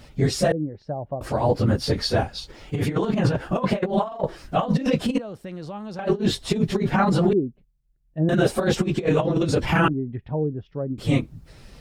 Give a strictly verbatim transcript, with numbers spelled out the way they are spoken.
you're setting yourself up for ultimate success. If you're looking at say, okay, well, I'll, I'll do the keto thing as long as I lose two, three pounds a week, and then the first week you only lose a pound, you're totally destroyed, and you can't